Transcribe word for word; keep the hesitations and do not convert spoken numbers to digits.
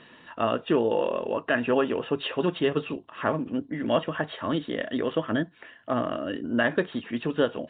呃，就我感觉我有时候球都接不住，还有羽毛球还强一些，有时候还能呃来个几局就这种。